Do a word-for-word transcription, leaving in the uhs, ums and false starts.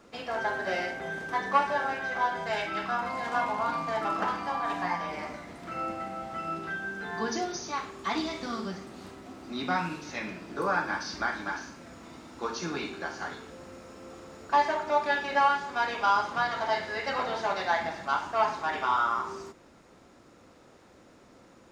到着です。八甲線はいちばんせん、横浜線はごばんせん、ろくばんせんお乗り換えです。ご乗車ありがとうございます。にばん線ドアが閉まります。ご注意ください。快速東京行きドア閉まります。前の方に続いてご乗車お願いいたします。ドア閉まります。